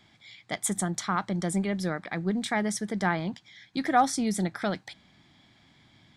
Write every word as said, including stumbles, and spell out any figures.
that sits on top and doesn't get absorbed. I wouldn't try this with a dye ink. You could also use an acrylic paint.